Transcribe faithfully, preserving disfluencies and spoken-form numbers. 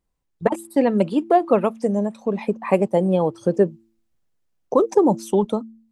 بس لما جيت بقى جربت ان انا ادخل ح- حاجة تانية واتخطب، كنت مبسوطة.